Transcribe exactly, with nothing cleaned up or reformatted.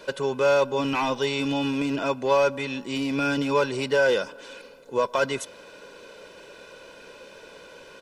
باب عظيم من أبواب الإيمان والهداية وقد